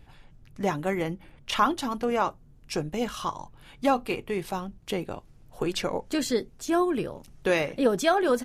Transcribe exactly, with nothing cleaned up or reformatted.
两个人常常都要准备好，要给对方这个回球，就是交流。对，有交流